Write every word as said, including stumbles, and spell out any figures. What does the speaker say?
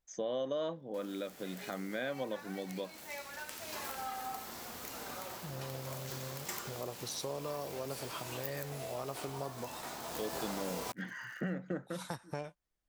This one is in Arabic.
صالة ولا في الحمام ولا في المطبخ؟ مم، ولا في الصالة ولا في الحمام ولا في المطبخ. في أوضة النوم.